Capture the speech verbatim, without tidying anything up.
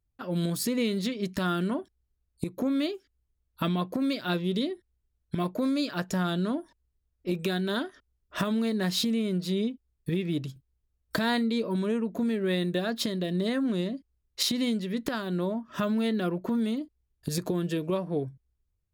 omu siringi itaano, ikumi, amakumi abiri, makumi ataano, igana hamwe na shiringi bibiri. Kandi omuri rukumi rwenda kyenda n'emwe shiringi bitaano hamwe na rukumi zikongyerwaho.